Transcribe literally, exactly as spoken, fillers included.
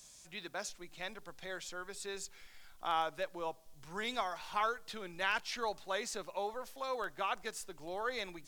do the best we can to prepare services uh, that will bring our heart to a natural place of overflow where God gets the glory and we